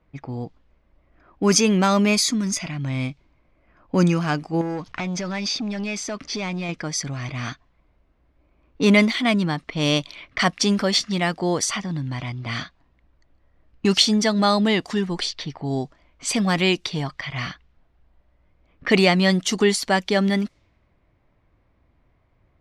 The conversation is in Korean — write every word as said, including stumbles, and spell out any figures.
알고 오직 마음에 숨은 사람을 온유하고 안정한 심령에 썩지 아니할 것으로 알아. 이는 하나님 앞에 값진 것이니라고 사도는 말한다. 육신적 마음을 굴복시키고 생활을 개혁하라. 그리하면 죽을 수밖에 없는